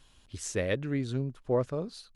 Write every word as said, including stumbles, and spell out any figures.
he said, resumed Porthos.